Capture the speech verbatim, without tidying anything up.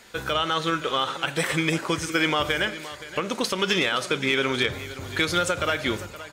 कराना उसने अटैक करने की कोशिश करी माफिया ने, परंतु कुछ समझ नहीं आया उसका बिहेवियर मुझे कि उसने ऐसा करा क्यों।